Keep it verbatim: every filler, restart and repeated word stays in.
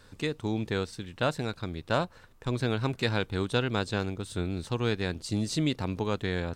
게 도움되었으리라 생각합니다. 평생을 함께할 배우자를 맞이하는 것은 서로에 대한 진심이 담보가 되어야